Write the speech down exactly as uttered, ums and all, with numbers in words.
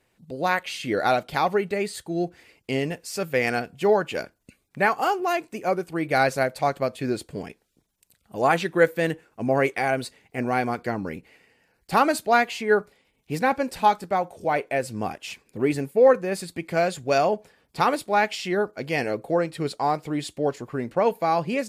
Blackshear out of Calvary Day School in Savannah, Georgia. Now, unlike the other three guys that I've talked about to this point, Elijah Griffin, Amari Adams, and Ryan Montgomery, Thomas Blackshear, he's not been talked about quite as much. The reason for this is because, well, Thomas Blackshear, again, according to his On three Sports recruiting profile, he has